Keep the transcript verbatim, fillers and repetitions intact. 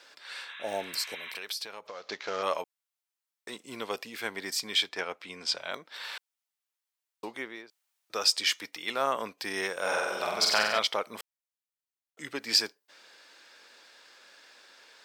Und es können Krebstherapeutika, aber innovative medizinische Therapien sein. So gewesen, dass die Spitäler und die äh, Landeskrankenanstalten über diese